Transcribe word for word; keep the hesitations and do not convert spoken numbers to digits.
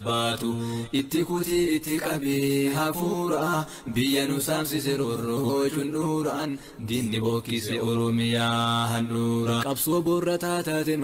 baatu itti kuti itti qabi hafuura biyya nu saamsise roorroo cunduuraan diinni bookise oromiyaa handhuura qabsoo borrataa taate